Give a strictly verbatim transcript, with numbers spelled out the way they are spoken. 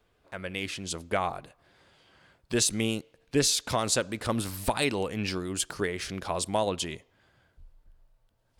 emanations of God. This mean this concept becomes vital in Dru's creation cosmology.